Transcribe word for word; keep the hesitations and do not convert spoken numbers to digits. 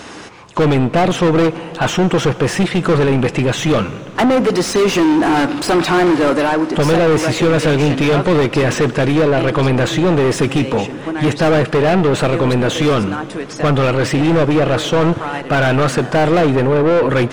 comentar sobre asuntos específicos de la investigación. Tomé la decisión hace algún tiempo de que aceptaría la recomendación de ese equipo y estaba esperando esa recomendación. Cuando la recibí no había razón para no aceptarla y de nuevo reiteré